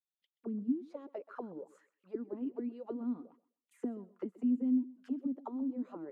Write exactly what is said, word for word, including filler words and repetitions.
When you shop at Kohl's, you're right where you belong. So this season, give with all your heart.